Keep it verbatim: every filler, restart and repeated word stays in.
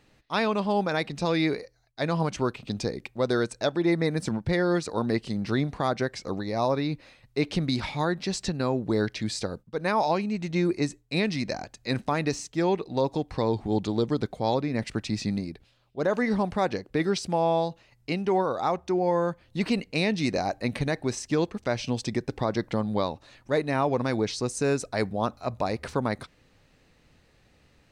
I own a home, and I can tell you, I know how much work it can take. Whether it's everyday maintenance and repairs or making dream projects a reality, it can be hard just to know where to start. But now all you need to do is Angie that and find a skilled local pro who will deliver the quality and expertise you need. Whatever your home project, big or small, indoor or outdoor, you can Angie that and connect with skilled professionals to get the project done well. Right now, one of my wish lists is I want a bike for my car.